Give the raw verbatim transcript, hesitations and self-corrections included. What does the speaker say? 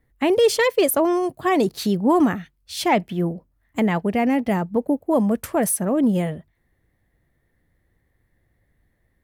An dai shafe tsawon kwanaki goma sha biyu ana gudanar da bukukuwan mutuwar sarauniyar.